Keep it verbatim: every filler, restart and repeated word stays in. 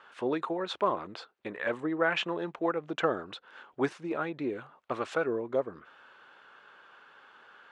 fully corresponds, in every rational import of the terms, with the idea of a federal government.